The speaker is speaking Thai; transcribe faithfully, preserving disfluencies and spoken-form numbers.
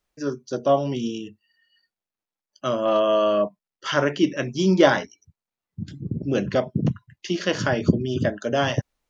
จะจะต้องมีเอ่อภารกิจอันยิ่งใหญ่เหมือนกับที่ใครๆเขามีกันก็ได้